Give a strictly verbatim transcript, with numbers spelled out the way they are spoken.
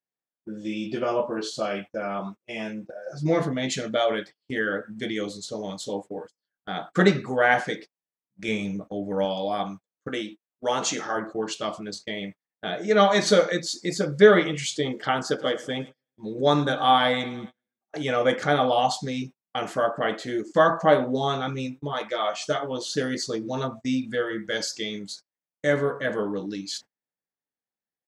the developer's site, um, and there's more information about it here, videos and so on and so forth. Uh, pretty graphic game overall. Um, pretty raunchy, hardcore stuff in this game. Uh, you know, it's a it's it's a very interesting concept. I think one that I'm, you know, they kind of lost me on Far Cry two. Far Cry one. I mean, my gosh, that was seriously one of the very best games ever ever released.